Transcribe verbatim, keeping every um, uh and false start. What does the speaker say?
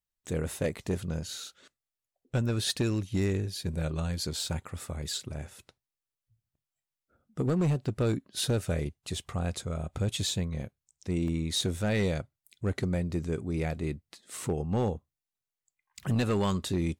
their effectiveness, and there were still years in their lives of sacrifice left. But when we had the boat surveyed just prior to our purchasing it, the surveyor recommended that we added four more. I never want to